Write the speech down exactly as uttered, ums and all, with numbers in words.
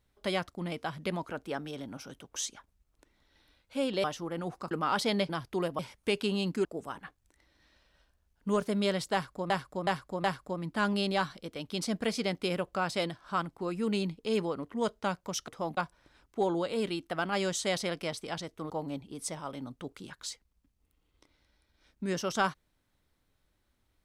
jatkuneita demokratiamielenosoituksia. Heille tulevaisuuden uhkailma asenne tuleva Pekingin kuvana. Nuorten mielestä Kuomintangiin ja etenkin sen presidenttiehdokkaaseen Han Kuo-juniin ei voinut luottaa, koska Honka puolue ei riittävän ajoissa ja selkeästi asettunut Kongin itsehallinnon tukijaksi. Myös osa